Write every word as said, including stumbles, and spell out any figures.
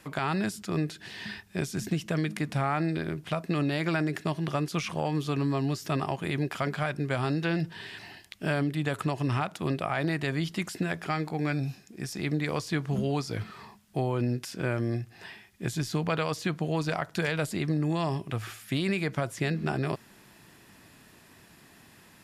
Organ ist und es ist nicht damit getan, Platten und Nägel an den Knochen dran zu schrauben, sondern man muss dann auch eben Krankheiten behandeln, die der Knochen hat. Und eine der wichtigsten Erkrankungen ist eben die Osteoporose. Und ähm, es ist so bei der Osteoporose aktuell, dass eben nur oder wenige Patienten eine